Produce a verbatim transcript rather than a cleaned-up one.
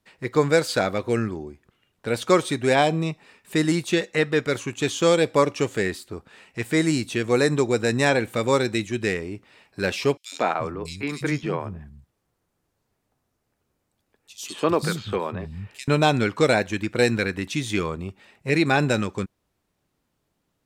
e conversava con lui. Trascorsi due anni, Felice ebbe per successore Porcio Festo e Felice, volendo guadagnare il favore dei giudei, lasciò Paolo in prigione. Ci sono persone che non hanno il coraggio di prendere decisioni e rimandano con